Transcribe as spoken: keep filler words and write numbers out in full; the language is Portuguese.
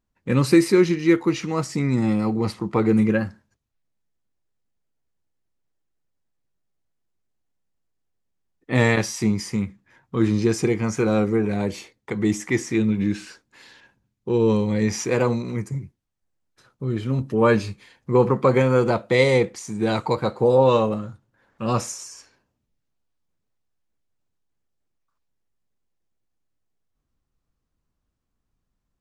Eu não sei se hoje em dia continua assim, é, algumas propagandas gra... É, sim, sim. Hoje em dia seria cancelado, é verdade. Acabei esquecendo disso. Oh, mas era muito. Hoje não pode. Igual propaganda da Pepsi, da Coca-Cola. Nossa.